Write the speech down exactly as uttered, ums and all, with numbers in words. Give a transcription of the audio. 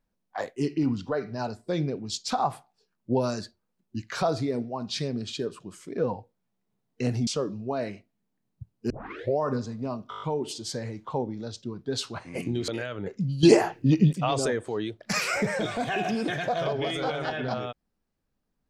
I, it, it was great. Now, the thing that was tough was because he had won championships with Phil in a certain way, it's hard as a young coach to say, hey, Kobe, let's do it this way. You knew something having it. Yeah. You, you I'll know. say it for you. you know?